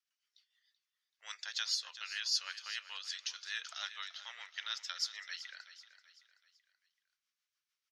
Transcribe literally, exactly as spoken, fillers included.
منتج از سابقه سایت‌های بازدید شده، الگوریتم‌ها ممکن است تصمیم بگیرند